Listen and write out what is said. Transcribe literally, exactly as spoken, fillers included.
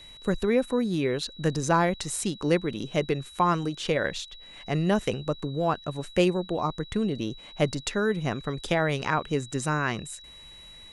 For three or four years, the desire to seek liberty had been fondly cherished, and nothing but the want of a favorable opportunity had deterred him from carrying out his designs.